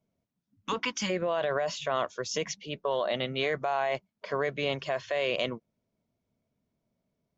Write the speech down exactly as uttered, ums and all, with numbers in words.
Book a table at a restaurant for six people in a nearby Caribbean cafe in